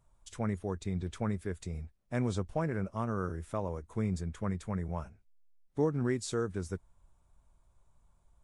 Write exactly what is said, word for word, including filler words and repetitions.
twenty fourteen to twenty fifteen, and was appointed an honorary fellow at Queen's in twenty twenty-one. Gordon Reid served as the